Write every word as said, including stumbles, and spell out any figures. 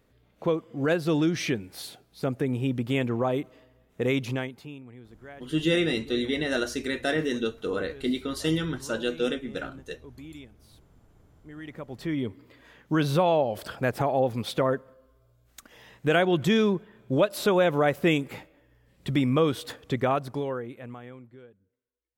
quote, resolutions, something he began to write at age nineteen when he was a graduate. Un suggerimento gli viene dalla segretaria del dottore, che gli consegna un messaggiatore vibrante. Obedience. Let me read a couple to you. Resolved, that's how all of them start, that I will do whatsoever I think to be most to God's glory and my own good.